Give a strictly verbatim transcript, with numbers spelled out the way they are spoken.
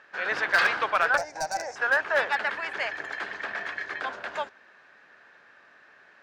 En ese carrito para acá. ¡Excelente! Acá te fuiste.